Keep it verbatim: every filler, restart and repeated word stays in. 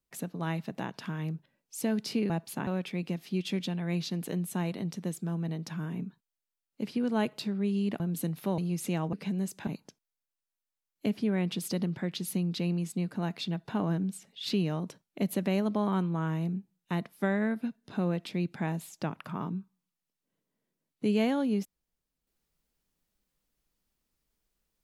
of life at that time, so too website poetry give future generations insight into this moment in time. If you would like to read poems in full, U C L, what can this poet? If you are interested in purchasing Jamie's new collection of poems, Shield, it's available online at verve poetry press dot com. The Yale U C